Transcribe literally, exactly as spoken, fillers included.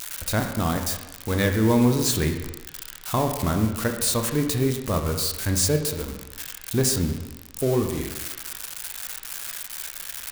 But at night, when everyone was asleep, Halfman crept softly to his brothers and said to them, "Listen, all of you.